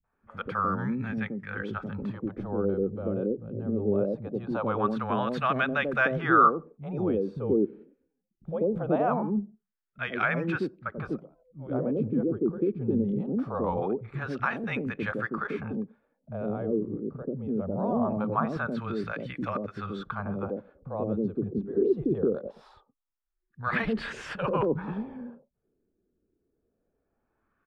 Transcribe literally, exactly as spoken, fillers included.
the term. I think there's nothing too pejorative about it, but nevertheless, it gets used that way once in a while. It's not meant like that here. Anyways, so point for them. I, I'm just, because I mentioned Jeffrey Christian in the intro, because I think that Jeffrey Christian, and I, correct me if I'm wrong, but my sense was that he thought this was kind of the province of conspiracy theorists. Right? So